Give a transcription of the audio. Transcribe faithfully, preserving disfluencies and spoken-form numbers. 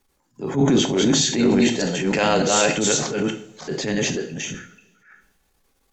The hookers was extinguished and the guards stood at the attention.